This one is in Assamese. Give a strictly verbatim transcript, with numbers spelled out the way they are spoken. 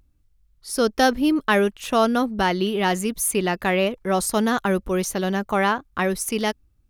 ছ'টা ভীম আৰু থ্ৰ'ন অৱ বালি ৰাজীৱ চিলাকাৰে ৰচনা আৰু পৰিচালনা কৰা আৰু চিলাক